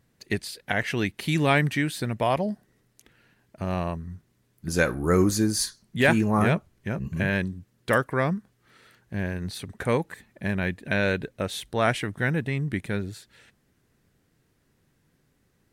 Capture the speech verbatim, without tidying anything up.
It's actually key lime juice in a bottle. Um, Is that Rose's yeah, key lime? Yep, yep. Mm-hmm. And dark rum and some Coke. And I add a splash of grenadine because